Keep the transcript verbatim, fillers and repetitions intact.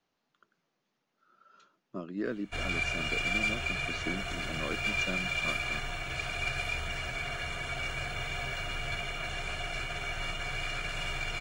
Maria liebt Alexander immer noch und versöhnt ihn erneut mit seinem Vater.